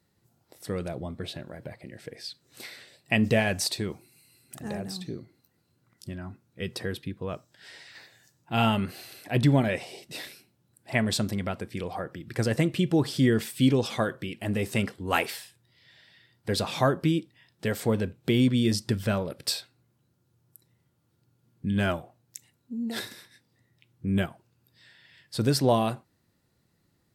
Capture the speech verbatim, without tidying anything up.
throw that one percent right back in your face. And dads too. And dads too. You know, it tears people up. Um, I do want to hammer something about the fetal heartbeat, because I think people hear fetal heartbeat and they think life. There's a heartbeat, therefore the baby is developed. No. No. No. So this law